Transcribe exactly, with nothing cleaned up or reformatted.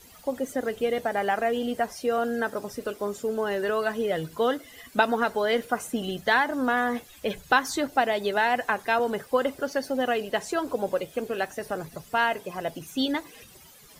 que se requiere para la rehabilitación a propósito del consumo de drogas y de alcohol. Vamos a poder facilitar más espacios para llevar a cabo mejores procesos de rehabilitación, como por ejemplo el acceso a nuestros parques, a la piscina.